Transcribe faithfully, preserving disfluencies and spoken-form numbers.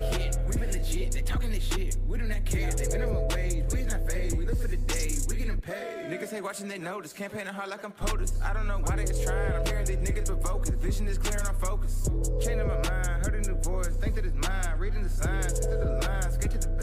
Hit, we been legit, they talking this shit, we do not care. They minimum wage, we not fade, we live for the day, we getting paid. Niggas hate watching, they notice, campaigning hard like I'm POTUS. I don't know why they is trying, I'm hearing these niggas provoke it. Vision is clear and I'm focused. Changing my mind, heard a new voice, think that it's mine. Reading the signs, into the lines, skate to the